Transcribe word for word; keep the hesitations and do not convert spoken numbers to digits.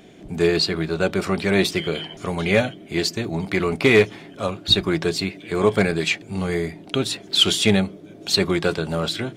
de securitate pe frontiera estică. România este un pilon cheie al securității europene, deci noi toți susținem securitatea noastră